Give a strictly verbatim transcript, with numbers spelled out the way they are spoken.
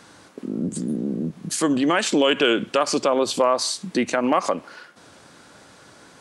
für die meisten Leute, das ist alles, was die kann machen.